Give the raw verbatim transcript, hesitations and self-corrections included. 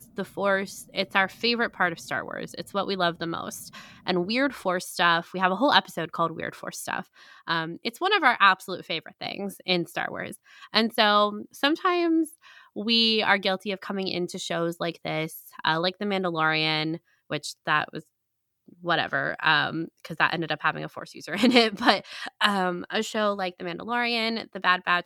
the Force. It's our favorite part of Star Wars. It's what we love the most. And weird Force stuff, we have a whole episode called Weird Force Stuff. Um, it's one of our absolute favorite things in Star Wars. And so sometimes we are guilty of coming into shows like this, uh, like The Mandalorian, which that was whatever, um, because that ended up having a Force user in it. But um, a show like The Mandalorian, The Bad Batch,